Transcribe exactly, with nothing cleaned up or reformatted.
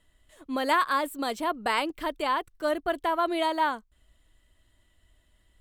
मला आज माझ्या बँक खात्यात कर परतावा मिळाला.